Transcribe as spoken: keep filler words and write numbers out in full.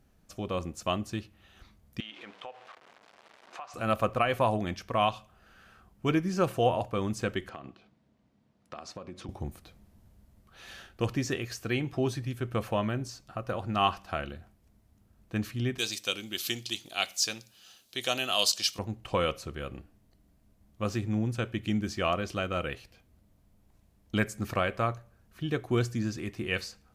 zwanzig zwanzig, die im Top fast einer Verdreifachung entsprach, wurde dieser Fonds auch bei uns sehr bekannt. Das war die Zukunft. Doch diese extrem positive Performance hatte auch Nachteile. Denn viele der sich darin befindlichen Aktien begannen ausgesprochen teuer zu werden. Was sich nun seit Beginn des Jahres leider rächt. Letzten Freitag fiel der Kurs dieses E T Fs